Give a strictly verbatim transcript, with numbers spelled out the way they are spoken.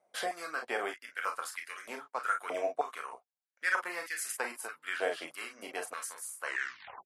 Решение на первый императорский турнир по драконьему покеру. Мероприятие состоится в ближайший день небесного солнцестояния.